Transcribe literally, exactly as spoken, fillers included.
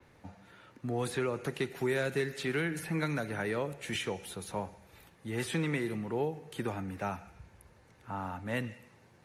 무엇을 어떻게 구해야 될지를 생각나게 하여 주시옵소서. 예수님의 이름으로 기도합니다. 아멘.